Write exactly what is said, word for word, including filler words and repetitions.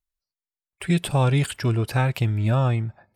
توی تاریخ جلوتر که میایم